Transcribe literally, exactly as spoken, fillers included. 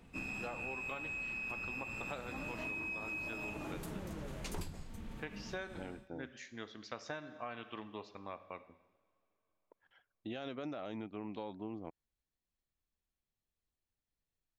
Ya organik takılmak daha hoş olur, daha güzel olur bence. Peki sen evet, evet. ne düşünüyorsun? Mesela sen aynı durumda olsan ne yapardın? Yani ben de aynı durumda olduğum zaman